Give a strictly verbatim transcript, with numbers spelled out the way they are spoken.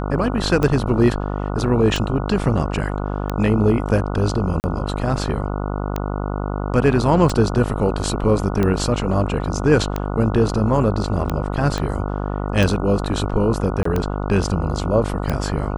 it might be said that his belief is in relation to a different object, namely that Desdemona loves Cassio. But it is almost as difficult to suppose that there is such an object as this when Desdemona does not love Cassio, as it was to suppose that there is Desdemona's love for Cassio.